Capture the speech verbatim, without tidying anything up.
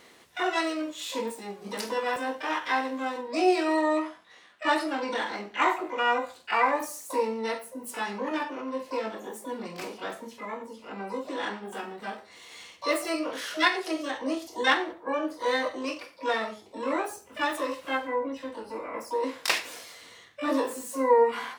Hallo meine Lieben, schön, dass ihr wieder mit dabei seid bei einem neuen Video. Heute mal wieder ein Aufgebraucht aus den letzten zwei Monaten ungefähr. Und das ist eine Menge. Ich weiß nicht, warum sich auf einmal so viel angesammelt hat. Deswegen schnack ich nicht lang und äh, leg gleich los. Falls ihr euch fragt, warum ich heute so aussehe. Heute ist es so